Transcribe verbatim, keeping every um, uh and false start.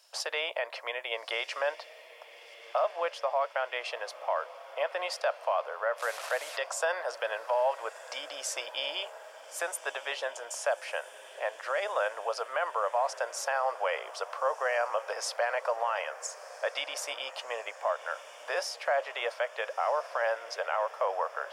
City and community engagement, of which the Hogg Foundation is part. Anthony's stepfather, Reverend Freddie Dixon, has been involved with D D C E since the division's inception, and Drayland was a member of Austin Soundwaves, a program of the Hispanic Alliance, a D D C E community partner. This tragedy affected our friends and our co-workers.